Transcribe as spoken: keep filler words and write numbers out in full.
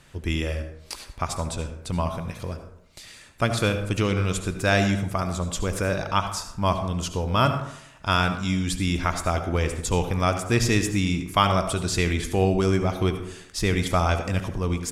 will be uh, passed on to, to Mark and Nicola. Thanks for, for joining us today. You can find us on Twitter at marking underscore man and use the hashtag Where's the Talking Lads. This is the final episode of Series four. We'll be back with Series five in a couple of weeks.